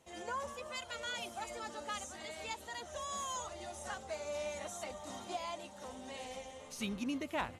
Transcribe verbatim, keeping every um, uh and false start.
Non si ferma mai, il prossimo a giocare potresti essere tu! Voglio sapere se tu vieni con me. Singing in the Car,